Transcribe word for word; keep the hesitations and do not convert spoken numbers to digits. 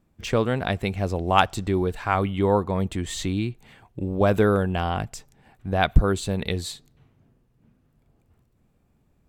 children, I think, has a lot to do with how you're going to see whether or not that person is